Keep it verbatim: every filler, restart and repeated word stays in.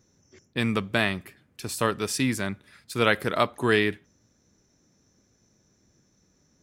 in the bank to start the season so that I could upgrade